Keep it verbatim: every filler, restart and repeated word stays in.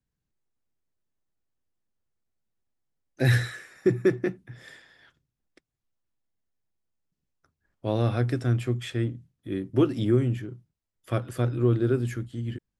Valla hakikaten çok şey. E, bu arada iyi oyuncu. Farklı farklı rollere de çok iyi giriyor.